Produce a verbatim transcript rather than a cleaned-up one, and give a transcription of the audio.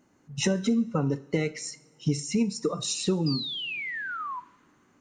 Judging from the text he seems to assume